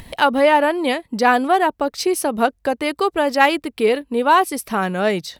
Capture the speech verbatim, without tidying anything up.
अभयारण्य जानवर आ पक्षी सभक कतेको प्रजाति केर निवास स्थान अछि।